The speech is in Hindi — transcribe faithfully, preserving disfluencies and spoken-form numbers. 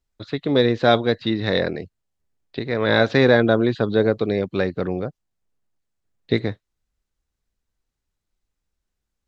उसी की मेरे हिसाब का चीज़ है या नहीं। ठीक है, मैं ऐसे ही रैंडमली सब जगह तो नहीं अप्लाई करूंगा। ठीक है।